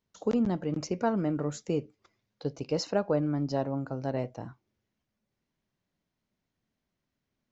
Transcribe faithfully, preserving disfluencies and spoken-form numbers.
Es cuina principalment rostit, tot i que és freqüent menjar-ho en caldereta.